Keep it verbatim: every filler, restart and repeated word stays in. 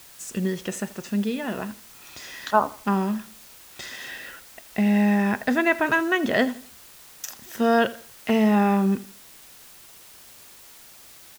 unika sätt att fungera. Ja. ja. Eh, jag funderar på en annan grej. För eh,